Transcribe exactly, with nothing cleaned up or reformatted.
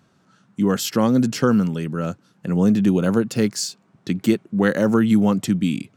You are strong and determined, Libra, and willing to do whatever it takes to get wherever you want to be.